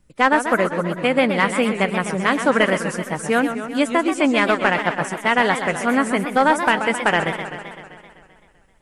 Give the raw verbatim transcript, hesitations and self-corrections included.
Dadas por el Comité de Enlace Internacional sobre Resucitación, y está diseñado para capacitar a las personas en todas partes para recuperar